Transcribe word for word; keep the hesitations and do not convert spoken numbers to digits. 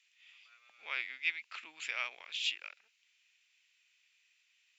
Why you give me clues sia? What shit ah.